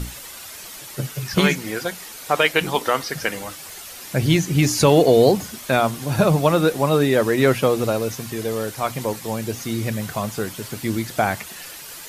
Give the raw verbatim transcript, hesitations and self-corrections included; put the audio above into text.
He's playing music? I thought he couldn't hold drumsticks anymore. Uh, he's he's so old. Um, one of the one of the uh, radio shows that I listened to, they were talking about going to see him in concert just a few weeks back,